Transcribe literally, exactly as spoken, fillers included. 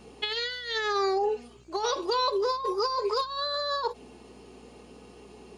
Ow! Go, go, go, go, go!